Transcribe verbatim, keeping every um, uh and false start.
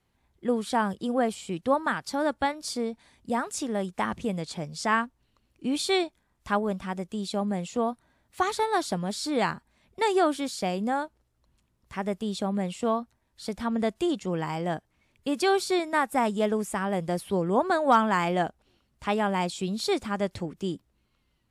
路上因为许多马车的奔驰，扬起了一大片的尘沙。于是他问他的弟兄们说：发生了什么事啊？那又是谁呢？他的弟兄们说：是他们的地主来了，也就是那在耶路撒冷的所罗门王来了，他要来巡视他的土地。